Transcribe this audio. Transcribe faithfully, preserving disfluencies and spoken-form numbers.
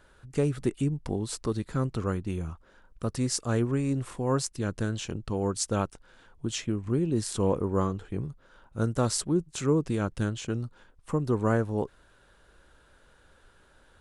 gave the impulse to the counter-idea. That is, I reinforced the attention towards that which he really saw around him, and thus withdrew the attention from the rival.